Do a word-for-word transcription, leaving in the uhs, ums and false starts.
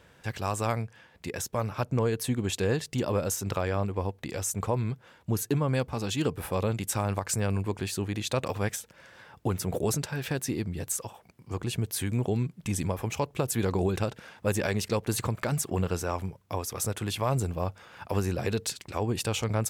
Ja klar sagen, die S-Bahn hat neue Züge bestellt, die aber erst in drei Jahren überhaupt die ersten kommen, muss immer mehr Passagiere befördern. Die Zahlen wachsen ja nun wirklich so, wie die Stadt auch wächst. Und zum großen Teil fährt sie eben jetzt auch wirklich mit Zügen rum, die sie mal vom Schrottplatz wieder geholt hat, weil sie eigentlich glaubte, sie kommt ganz ohne Reserven aus, was natürlich Wahnsinn war. Aber sie leidet, glaube ich, da schon ganz